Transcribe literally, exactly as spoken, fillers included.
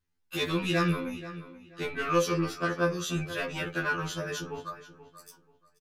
Quedó mirándome, temblorosos los párpados y entreabierta la rosa de su boca.